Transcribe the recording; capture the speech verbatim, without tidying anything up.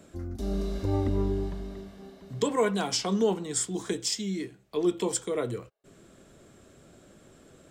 Доброго дня, шановні слухачі Литовського радіо.